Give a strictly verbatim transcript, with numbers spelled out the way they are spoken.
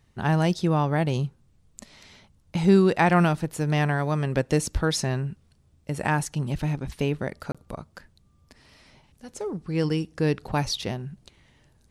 I like you already. Who, I don't know if it's a man or a woman, but this person is asking if I have a favorite cookbook. That's a really good question.